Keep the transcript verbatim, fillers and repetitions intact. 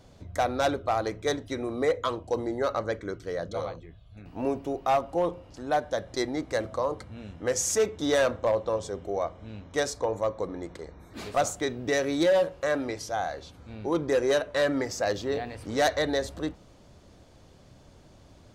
canal par lequel qui nous met en communion avec le Créateur. Moutou Ako, là, tu as tenu quelconque, mm. mais ce qui est important, c'est quoi? mm. Qu'est-ce qu'on va communiquer? Parce que derrière un message, mm. ou derrière un messager, il y a un esprit.